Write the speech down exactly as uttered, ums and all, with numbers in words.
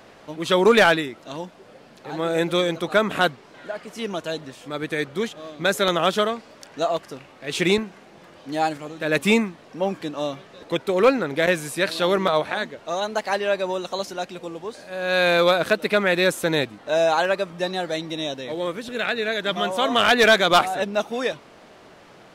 وشاوروا لي عليك اهو. انتوا انتوا كام حد؟ لا كتير ما تعدش. ما بتعدوش؟ أوه. مثلا عشرة؟ لا اكتر. عشرين؟ يعني في الحدود تلاتين ممكن. اه كنت قولوا لنا نجهز سياخ شاورما او حاجه. اه عندك علي رجب هو اللي خلص الاكل كله. بص آه واخدت كام عيديه السنه دي؟ آه علي رجب اداني أربعين جنيه عيديه. هو ما فيش غير علي رجب؟ ده بمنصور مع علي رجب احسن. آه ابن اخويا.